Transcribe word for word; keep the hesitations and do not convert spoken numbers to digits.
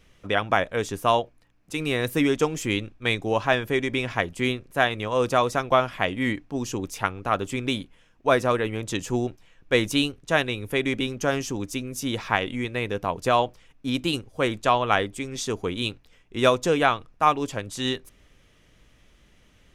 两百二十艘。今年四月中旬，美国和菲律宾海军在纽俄礁相关海域部署强大的军力。外交人员指出，北京占领菲律宾专属经济海域内的岛礁，一定会招来军事回应，也要这样，大陆船只